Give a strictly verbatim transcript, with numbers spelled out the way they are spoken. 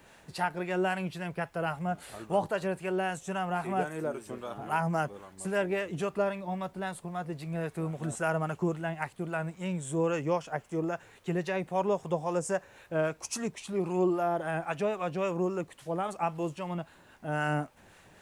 Chaqirganlaring uchun ham katta rahmat. Vaqt ajratganlaringiz uchun ham rahmat. Rahmat. Sizlarga ijodlaring omad tilaymiz, hurmatli Jingalak T V muxlislari. Mana ko'rgan aktyorlarning eng zo'ri yosh aktyorlar. Kelajagi porloq, xudo xolasa, kuchli-kuchli rollar, ajoyib-ajoyib rollar kutib qolamiz. Abbosjon mana